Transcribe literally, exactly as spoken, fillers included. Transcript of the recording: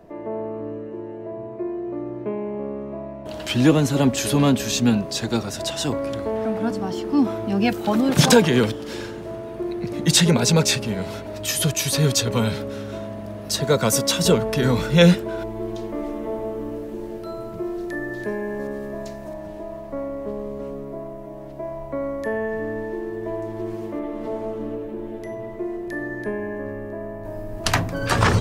빌려간 사람 주소만 주시면 제가 가서 찾아올게요. 그럼 그러지 마시고 여기에 번호를... 부탁이에요. 이 책이 마지막 책이에요. 주소 주세요, 제발. 제가 가서 찾아올게요. 예?